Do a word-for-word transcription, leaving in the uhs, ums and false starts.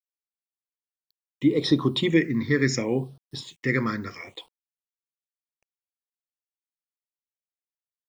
Die Exekutive in Herisau ist der Gemeinderat.